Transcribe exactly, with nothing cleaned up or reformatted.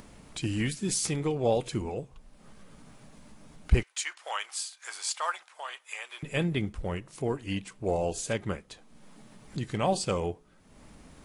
To use this single wall tool, pick two points as a starting point and an ending point for each wall segment. You can also